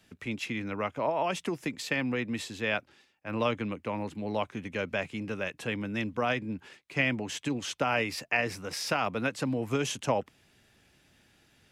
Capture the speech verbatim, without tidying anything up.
The pinch hit in the ruck. I still think Sam Reid misses out and Logan McDonald's more likely to go back into that team. And then Braden Campbell still stays as the sub, and that's a more versatile